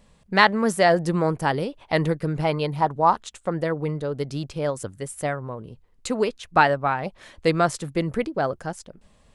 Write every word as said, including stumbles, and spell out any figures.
Mademoiselle de Montalais and her companion had watched from their window the details of this ceremony, to which, by the by, they must have been pretty well accustomed.